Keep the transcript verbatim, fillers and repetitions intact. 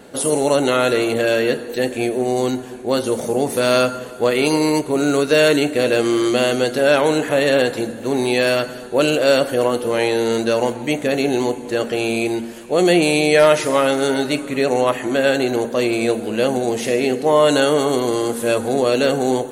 سررا عليها يتكئون وزخرفا وإن كل ذلك لما متاع الحياة الدنيا والآخرة عند ربك للمتقين ومن يعش عن ذكر الرحمن نقيض له شيطانا فهو له